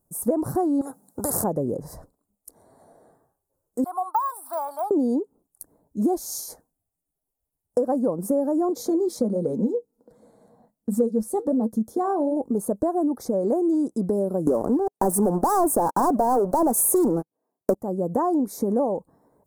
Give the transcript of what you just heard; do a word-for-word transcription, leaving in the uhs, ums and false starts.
Svem Chaim וחדייב. למומבז ואלני יש הריון, זה הריון שני של אלני, ויוסף בן מתתיהו מספר לנו כשאלני היא בהיריון, אז מומבז האבא הוא בא לשים את הידיים שלו